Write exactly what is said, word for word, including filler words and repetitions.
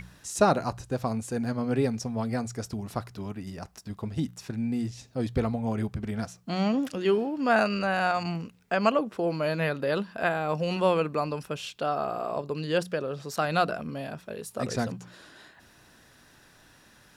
att det fanns en Emma Muren som var en ganska stor faktor i att du kom hit. För ni har ju spelat många år ihop i Brynäs. Mm, jo, men um, Emma låg på mig en hel del. Uh, hon var väl bland de första av de nya spelare som signade med Färjestad. Exakt. Liksom.